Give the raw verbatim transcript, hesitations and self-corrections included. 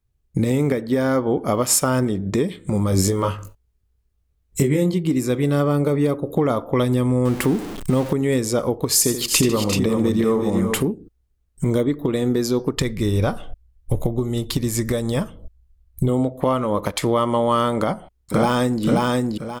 naye nga gy'abo abasaanidde mu mazima. Ebyenjigiriza binaabanga bya kukulaakulanya muntu n'okunyweza okussa ekitiibwa mu ddembe ly'obuntu, nga bikulembeza okutegeera, okugumiikiriziganya n'omukwano wakati w'amawanga, langi langi